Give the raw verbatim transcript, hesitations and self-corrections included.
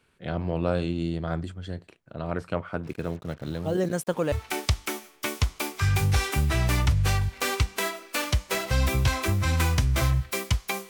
يا عم والله ما عنديش مشاكل، انا عارف كام حد كده ممكن اكلمهم. خلي الناس تاكل.